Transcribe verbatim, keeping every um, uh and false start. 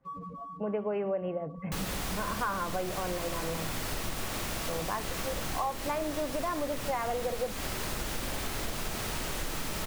मुझे कोई वो नहीं रहता है। हाँ हाँ हाँ वही ऑनलाइन ऑनलाइन तो बाकी फिर ऑफलाइन क्योंकि ना मुझे ट्रैवल करके